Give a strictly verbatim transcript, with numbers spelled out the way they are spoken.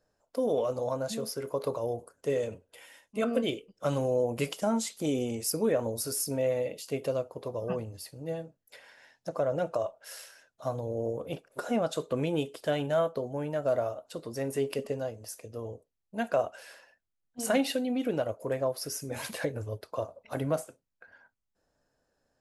と、あの、お話をうん、することが多くて、で、やっぱうん、り、あの、劇団四季、すごい、あの、おすすめしていただくことが多いんですよね。だからなんか、あの、一回はちょっと見に行きたいなと思いながら、ちょっと全然行けてないんですけど、なんか、はい。最初に見るならこれがおすすめみたいなのとかあります？